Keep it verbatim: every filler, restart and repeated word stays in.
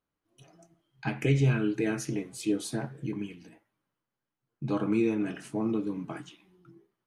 Aquella aldea silenciosa y humilde, dormida en el fondo de un valle